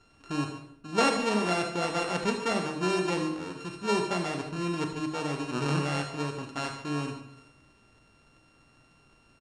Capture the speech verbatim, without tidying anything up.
who love to interact with. Our Peace Drive has really been, it's just really fun to have a community of people that we can interact with and talk to. And